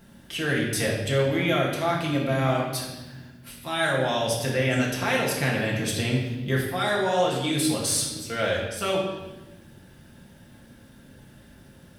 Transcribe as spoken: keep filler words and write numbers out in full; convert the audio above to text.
Security tip. Joe, we are talking about firewalls today, and the title's kind of interesting. Your firewall is useless. That's right. So